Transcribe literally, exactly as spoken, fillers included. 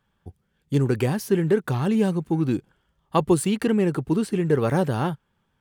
என்னோட gas cylinder காலியாகப் போகுது, அப்போ சீக்கிரம் எனக்கு புது சிலிண்டர் வராதா?